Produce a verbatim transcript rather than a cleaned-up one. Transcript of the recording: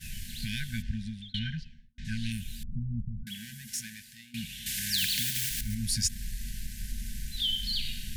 paga para os usuários, ela tem um tokenomics, ele tem é, todo um sistema